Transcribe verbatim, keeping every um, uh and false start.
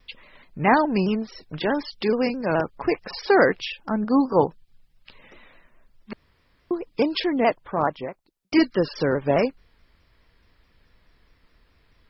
now means just doing a quick search on Google. The Internet Project did the survey